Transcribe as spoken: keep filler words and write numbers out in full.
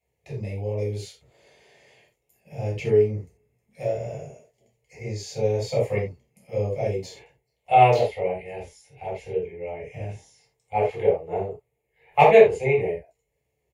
didn't he, while he was uh, during uh, his uh, suffering of AIDS. Oh, that's right, yes. Absolutely right, yes. I've forgotten that. I've never seen it.